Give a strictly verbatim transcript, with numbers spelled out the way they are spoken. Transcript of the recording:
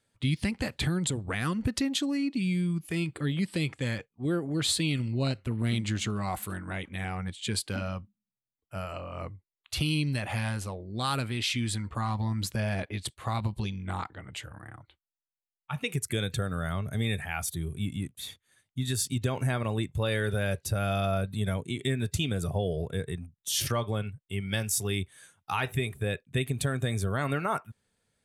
Do you think that turns around potentially? Do you think, or you think that we're we're seeing what the Rangers are offering right now, and it's just a, a team that has a lot of issues and problems that it's probably not going to turn around? I think it's going to turn around. I mean, it has to. You, you you just you don't have an elite player that uh, you know, in the team as a whole, it, it struggling immensely. I think that they can turn things around. They're not.